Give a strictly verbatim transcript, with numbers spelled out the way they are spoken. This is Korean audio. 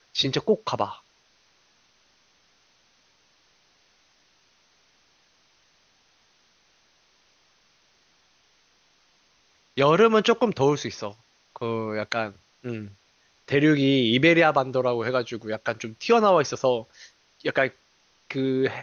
진짜 꼭 가봐. 여름은 조금 더울 수 있어. 그 약간 음 대륙이 이베리아 반도라고 해가지고 약간 좀 튀어나와 있어서 약간 그